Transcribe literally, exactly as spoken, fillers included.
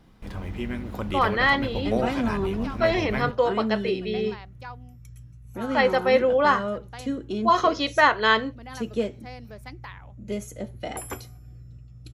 ทำไมพี่แม่งคนดีก่อนหน้านี้ก็ยังเห็นทำตัวปกติดีใครจะไปรู้ล่ะว่าเขาคิดแบบนั้น